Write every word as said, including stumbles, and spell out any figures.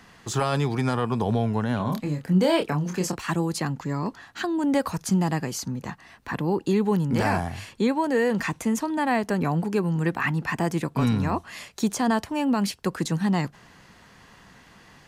고스란히 우리나라로 넘어온 거네요. 예, 근데 영국에서 바로 오지 않고요. 한 군데 거친 나라가 있습니다. 바로 일본인데요. 네. 일본은 같은 섬나라였던 영국의 문물을 많이 받아들였거든요. 음. 기차나 통행 방식도 그중 하나였고.